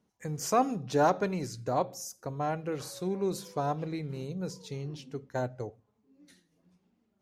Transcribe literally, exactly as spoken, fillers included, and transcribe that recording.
In some Japanese dubs, Commander Sulu's family name is changed to Kato.